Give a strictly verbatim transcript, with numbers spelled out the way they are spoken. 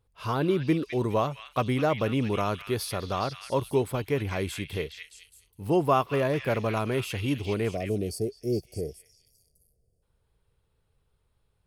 ہانی بن عروہ قبیلہ بنی مراد کے سردار اور کوفہ کے رہائشی تھے، وہ واقعۂ کربلا میں شہید ہونے والوں میں سے ایک تھے۔